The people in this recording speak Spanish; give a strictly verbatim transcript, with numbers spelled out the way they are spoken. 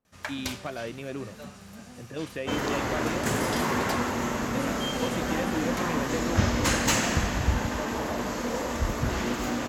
y paladín nivel uno. Entonces usted ahí ya igual. O si quiere subir otro nivel de grupo.